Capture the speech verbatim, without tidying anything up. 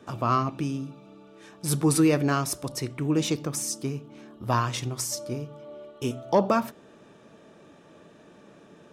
a vábí, zbuzuje v nás pocit důležitosti, vážnosti i obav